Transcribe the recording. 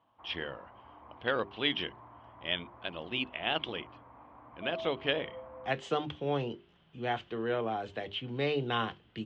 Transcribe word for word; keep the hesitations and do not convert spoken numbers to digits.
chair, a paraplegic, and an elite athlete. And that's okay. At some point, you have to realize that you may not be